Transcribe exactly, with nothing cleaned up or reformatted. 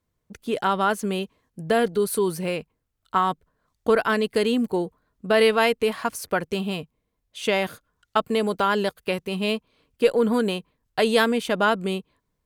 کی آواز میں درد و سوز ہے آپ قرآن کریم کو بروایت حفص پڑھتے ہیں شیخ اپنے متعلق کہتے ہیں کہ انہوں نے ایام شباب میں